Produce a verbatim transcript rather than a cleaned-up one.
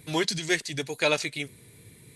muito divertida porque ela fica